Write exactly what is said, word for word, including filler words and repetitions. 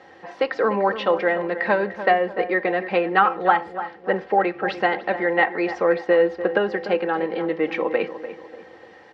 six or more children, the code says that you're going to pay not less than forty percent of your net resources, but those are taken on an individual basis.